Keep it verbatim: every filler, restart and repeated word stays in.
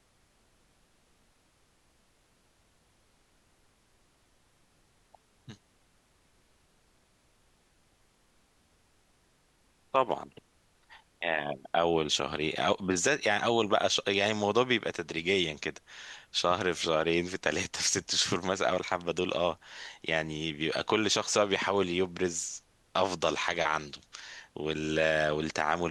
طبعا. يعني اول شهرين أو بالذات، يعني اول بقى ش... يعني الموضوع بيبقى تدريجيا كده، شهر في شهرين في ثلاثة في ست شهور مثلا، اول حبة دول اه يعني بيبقى كل شخص بقى بيحاول يبرز افضل حاجة عنده، وال... والتعامل